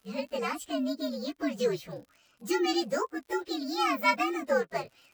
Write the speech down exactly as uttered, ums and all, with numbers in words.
گھر تلاش کرنے کے لیے پرجوش ہوں جو میرے دو کتوں کے لیے آزادانہ طور پر